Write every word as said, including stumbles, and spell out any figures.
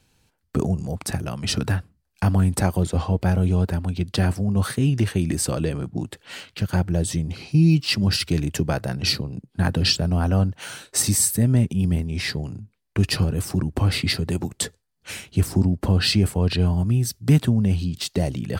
به اون مبتلا می شدن. اما این تقاضاها برای آدمای جوون و خیلی خیلی سالم بود که قبل از این هیچ مشکلی تو بدنشون نداشتن و الان سیستم ایمنیشون دچار فروپاشی شده بود. یه فروپاشی فاجعه آمیز بدون هیچ دلیل